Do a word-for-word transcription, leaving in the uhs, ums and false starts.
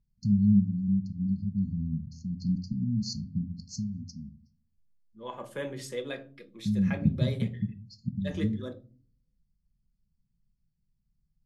اللي هو حرفيا مش سايب لك، مش تتحجج باي شكل التوالي.